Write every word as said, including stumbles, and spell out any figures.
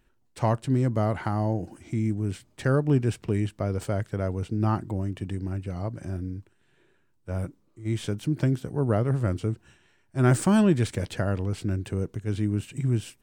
talked to me about how he was terribly displeased by the fact that I was not going to do my job, and that he said some things that were rather offensive. And I finally just got tired of listening to it because he was he was